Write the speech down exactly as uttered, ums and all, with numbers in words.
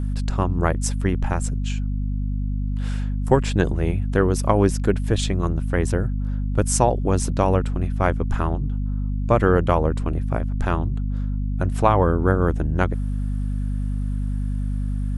to Tom Wright's free passage. Fortunately, there was always good fishing on the Fraser, but salt was a dollar twenty-five a pound, butter a dollar twenty-five a pound, and flour rarer than nugget.